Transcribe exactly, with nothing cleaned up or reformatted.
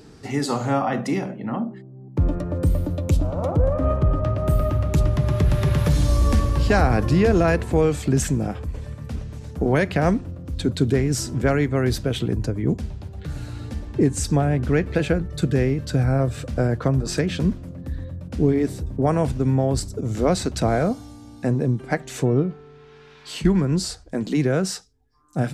his or her idea, you know? Yeah, dear Lightwolf listener, welcome to today's very, very special interview. It's my great pleasure today to have a conversation with one of the most versatile and impactful humans and leaders I've